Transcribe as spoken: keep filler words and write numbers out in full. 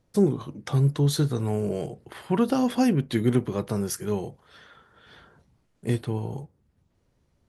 その担当してたの、フォルダーファイブっていうグループがあったんですけど、えっと、